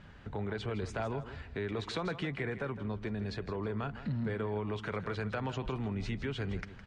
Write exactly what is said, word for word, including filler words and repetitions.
Congreso del Estado. Eh, los que son aquí en Querétaro pues no tienen ese problema, uh-huh. pero los que representamos otros municipios, en mi